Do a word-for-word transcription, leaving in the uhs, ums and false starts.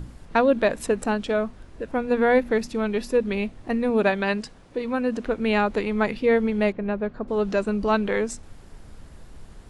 I would bet, said Sancho, that from the very first you understood me, and knew what I meant, but you wanted to put me out that you might hear me make another couple of dozen blunders.